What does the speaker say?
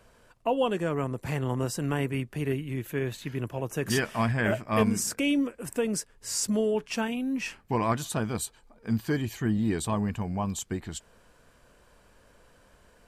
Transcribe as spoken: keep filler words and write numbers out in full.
I want to go around the panel on this, and maybe, Peter, you first. You've been in politics. Yeah, I have. Uh, um, in the scheme of things, small change? Well, I'll just say this. In thirty-three years, I went on one speaker's